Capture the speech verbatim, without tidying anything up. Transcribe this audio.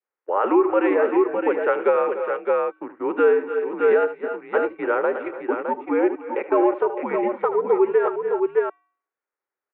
वालूर मरे यालूर पंचांगा पंचांगा सूर्योदय सूर्यास्त आणि किरणाची किरणाची वेळ एका वर्षा पयलींच सांगून दवरल्या दवरल्या